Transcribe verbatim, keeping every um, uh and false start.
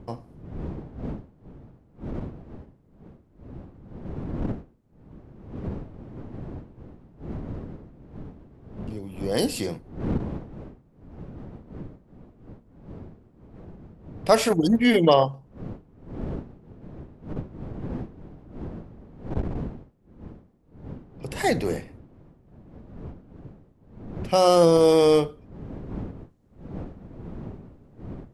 啊。有圆形，它是文具吗？不太对，它